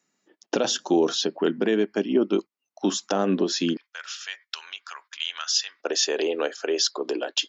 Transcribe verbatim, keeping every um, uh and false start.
Trascorse quel breve periodo gustandosi il perfetto microclima sempre sereno e fresco della città.